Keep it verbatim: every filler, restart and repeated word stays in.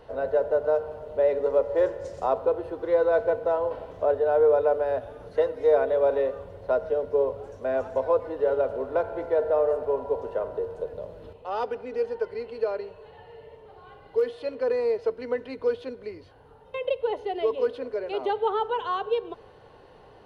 करना चाहता था। मैं एक दफ़ा फिर आपका भी शुक्रिया अदा करता हूँ और जनाब वाला मैं सिंध के आने वाले साथियों को मैं बहुत ही ज़्यादा गुड लक भी कहता हूँ और उनको उनको खुशामदीद करता हूँ। आप इतनी देर से तकरीर की जा रही, क्वेश्चन करें, supplementary question please. Supplementary question है, क्वेश्चन करें कि जब वहाँ पर आप ये